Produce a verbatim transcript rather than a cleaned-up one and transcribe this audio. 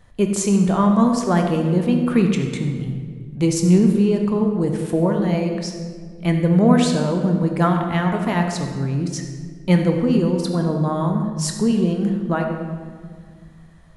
It seemed almost like a living creature to me, this new vehicle with four legs, and the more so when we got out of axle grease, and the wheels went along, squealing like